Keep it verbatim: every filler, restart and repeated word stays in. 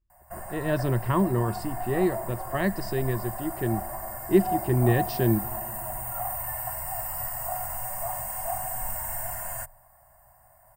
as an accountant or a C P A that's practicing, is if you can, if you can niche and